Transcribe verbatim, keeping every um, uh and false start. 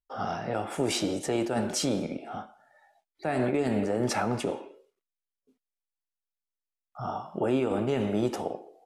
啊，要复习这一段寄语啊，但愿人长久啊，唯有念弥陀